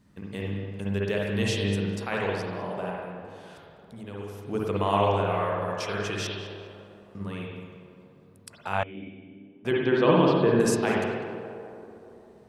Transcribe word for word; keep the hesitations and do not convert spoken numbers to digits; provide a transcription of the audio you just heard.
in, in, in the definitions and the titles and all that. You know, with, with the model that our, our church is, I, there, there's almost been this idea